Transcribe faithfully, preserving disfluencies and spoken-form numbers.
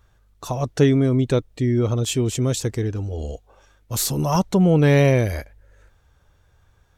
変わった夢を見たっていう話をしましたけれども、まあ、その後もね